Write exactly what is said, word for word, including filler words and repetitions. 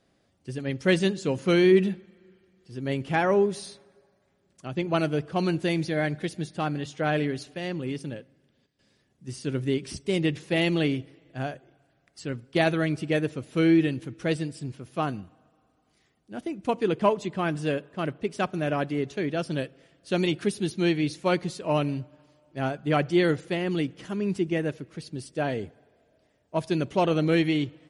Does it mean presents or food? Does it mean carols? I think one of the common themes around Christmas time in Australia is family, isn't it? This sort of the extended family uh, sort of gathering together for food and for presents and for fun. And I think popular culture kind of, kind of picks up on that idea too, doesn't it? So many Christmas movies focus on uh, the idea of family coming together for Christmas Day. Often the plot of the movie